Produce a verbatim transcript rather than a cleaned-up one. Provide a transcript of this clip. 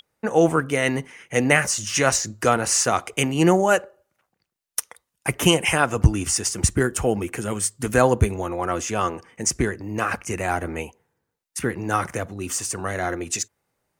and over again, and that's just gonna suck. And you know what? I can't have a belief system. Spirit told me, because I was developing one when I was young, and Spirit knocked it out of me. Spirit knocked that belief system right out of me. Just